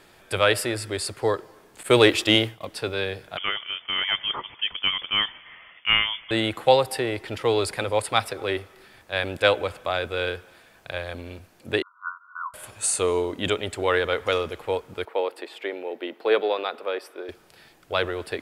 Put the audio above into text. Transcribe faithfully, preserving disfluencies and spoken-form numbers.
devices. We support full H D up to the... Uh, the quality control is kind of automatically um, dealt with by the, um, the so you don't need to worry about whether the, qual the quality stream will be playable on that device. The library will take